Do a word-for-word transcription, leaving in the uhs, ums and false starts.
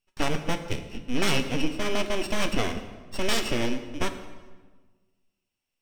Unaffected. Night as it sounded on Star Trek. So naturally, but